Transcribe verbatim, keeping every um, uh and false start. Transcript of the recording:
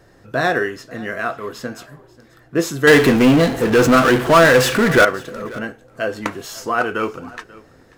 batteries in your outdoor sensor. This is very convenient. It does not require a screwdriver to open it, as you just slide it open.